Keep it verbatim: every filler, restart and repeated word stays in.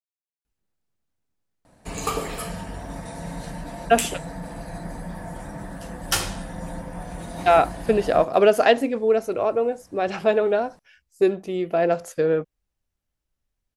Das, ja, finde ich auch. Aber das Einzige, wo das in Ordnung ist, meiner Meinung nach, sind die Weihnachtsfilme.